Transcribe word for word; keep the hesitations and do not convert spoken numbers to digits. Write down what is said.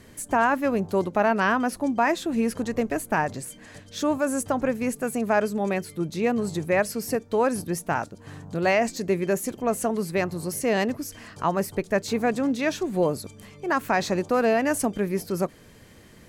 Estável em todo o Paraná, mas com baixo risco de tempestades. Chuvas estão previstas em vários momentos do dia nos diversos setores do estado. No leste, devido à circulação dos ventos oceânicos, há uma expectativa de um dia chuvoso. E na faixa litorânea são previstos